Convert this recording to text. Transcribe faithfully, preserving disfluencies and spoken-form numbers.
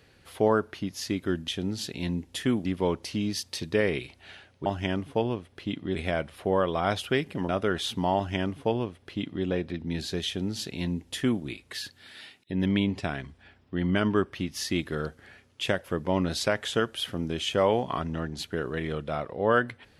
Four Pete Seeger Jins in two devotees today. A small handful of Pete we had four last week, and another small handful of Pete-related musicians in two weeks. In the meantime, remember Pete Seeger. Check for bonus excerpts from this show on northern spirit radio dot org.